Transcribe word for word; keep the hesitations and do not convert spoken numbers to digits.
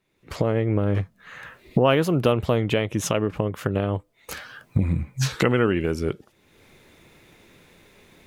playing my... Well, I guess I'm done playing janky Cyberpunk for now. Mm-hmm. I'm going to revisit.